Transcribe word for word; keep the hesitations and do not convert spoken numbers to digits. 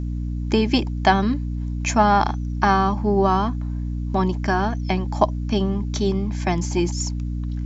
David Tham, Chua Ah Huwa Monica and Kwok Peng Kin Francis.